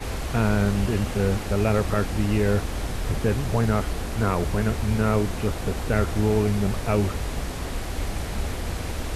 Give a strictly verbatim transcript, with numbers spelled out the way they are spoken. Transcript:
and into the latter part of the year, I said, why not now? Why not now just to start rolling them out